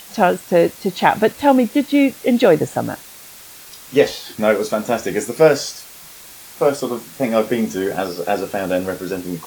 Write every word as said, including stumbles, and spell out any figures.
chance to, to chat. But tell me, did you enjoy the summit? Yes, no, it was fantastic. It's the first first sort of thing I've been to as as a founder and representing